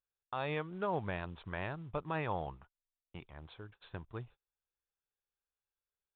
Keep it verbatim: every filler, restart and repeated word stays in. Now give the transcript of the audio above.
"I am no man's man but my own," he answered simply.